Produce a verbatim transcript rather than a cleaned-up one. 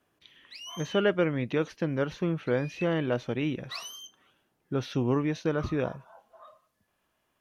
Eso le permitió extender su influencia en las orillas, los suburbios de la ciudad.